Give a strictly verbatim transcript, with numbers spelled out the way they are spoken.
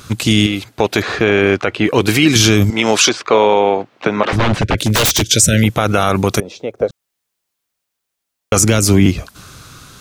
po tych takiej odwilży, mimo wszystko ten marznący taki deszczyk czasami pada, albo ten śnieg też z gazu i